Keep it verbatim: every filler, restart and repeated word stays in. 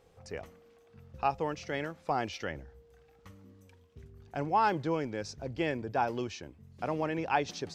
See how Hawthorne strainer, fine strainer. And why I'm doing this, again, the dilution. I don't want any ice chips